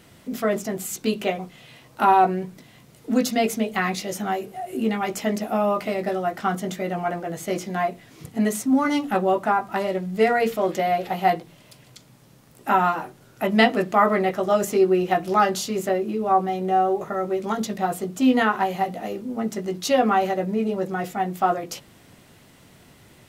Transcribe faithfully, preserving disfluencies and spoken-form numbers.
for instance, speaking, um, which makes me anxious. And I, you know, I tend to, oh, okay, I got to like concentrate on what I'm going to say tonight. And this morning I woke up, I had a very full day. I had, uh, I met with Barbara Nicolosi. We had lunch. She's a, you all may know her. We had lunch in Pasadena. I had, I went to the gym. I had a meeting with my friend Father T.